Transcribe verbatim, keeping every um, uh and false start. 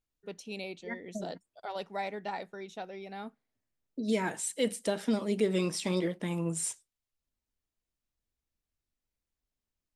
of teenagers that are like ride or die for each other, you know? Yes, it's definitely giving Stranger Things.